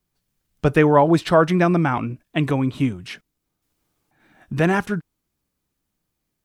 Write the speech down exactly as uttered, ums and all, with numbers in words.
But they were always charging down the mountain and going huge. Then after